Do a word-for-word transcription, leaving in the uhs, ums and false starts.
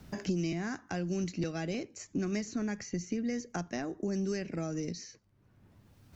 A Guinea, alguns llogarets només són accessibles a peu o en dues rodes.